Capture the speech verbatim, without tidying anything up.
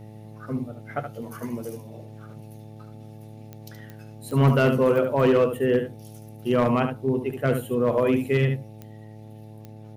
Muhammad hatta Muhammad. شما درباره آیات قیامت بود، یکی از سوره هایی که